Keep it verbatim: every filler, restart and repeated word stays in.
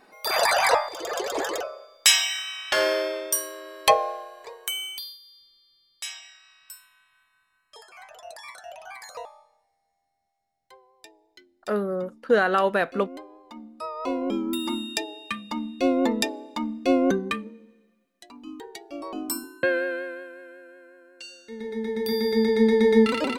เออเผื่อเราแบบลบ